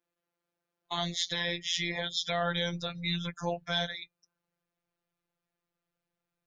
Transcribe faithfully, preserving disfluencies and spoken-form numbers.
On stage she has starred in the musical "Betty".